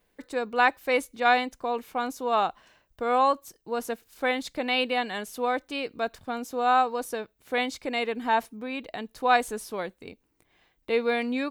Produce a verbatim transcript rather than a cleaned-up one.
to a black-faced giant called Francois. Perrault was a French-Canadian and swarthy, but Francois was a French-Canadian half-breed and twice as swarthy. They were new